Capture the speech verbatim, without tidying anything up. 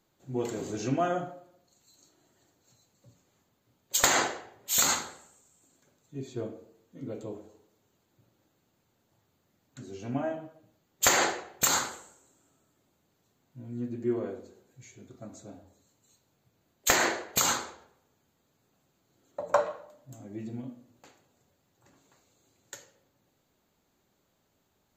Вот я зажимаю. И все. И готов. Зажимаем. Не добивает еще до конца. Видимо,